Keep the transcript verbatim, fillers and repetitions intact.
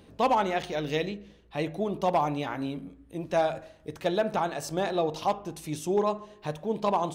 طبعا يا اخي الغالي هيكون طبعا يعني انت اتكلمت عن اسماء لو اتحطت في صورة هتكون طبعا